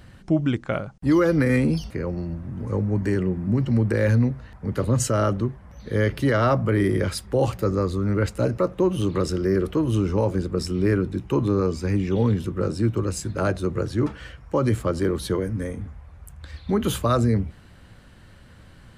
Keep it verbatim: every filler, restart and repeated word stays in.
pública. E o Enem, que é um, é um modelo muito moderno, muito avançado, é, que abre as portas das universidades para todos os brasileiros, todos os jovens brasileiros de todas as regiões do Brasil, todas as cidades do Brasil, podem fazer o seu Enem. Muitos fazem